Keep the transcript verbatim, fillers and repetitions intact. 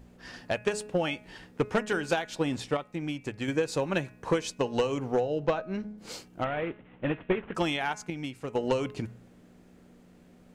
At this point, the printer is actually instructing me to do this, so I'm going to push the load roll button, all right? And it's basically asking me for the load configuration.